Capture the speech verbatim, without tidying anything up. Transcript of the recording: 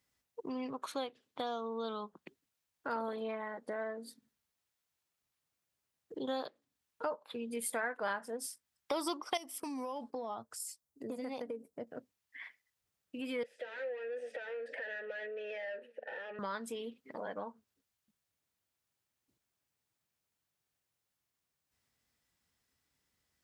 Mm, looks like the little. Oh yeah, it does. The... Oh, you do star glasses. Those look like from Roblox, doesn't it? They do. You do the star ones. The star ones kind of remind me of um, Monty a little.